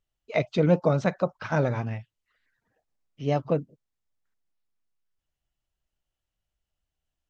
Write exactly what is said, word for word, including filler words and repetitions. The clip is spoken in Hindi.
एक्चुअल में कौन सा कप कहाँ लगाना है, ये आपको।